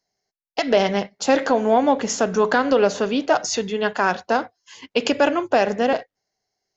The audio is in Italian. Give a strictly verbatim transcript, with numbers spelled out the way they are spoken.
Ebbene, cerca un uomo che sta giuocando la sua vita su di una carta e che per non perdere